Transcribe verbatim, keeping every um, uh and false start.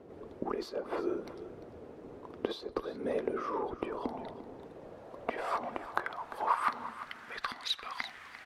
où les aveux de s'être aimé le jour durant, du fond du cœur profond mais transparent.